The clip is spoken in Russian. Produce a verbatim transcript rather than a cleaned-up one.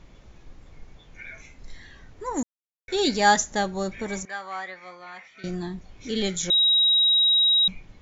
Ну, и я с тобой поразговаривала, Афина. Или Джо.